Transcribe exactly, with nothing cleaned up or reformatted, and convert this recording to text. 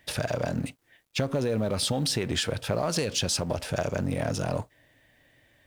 felvenni. Csak azért, mert a szomszéd is vett fel, azért se szabad felvenni jelzálog.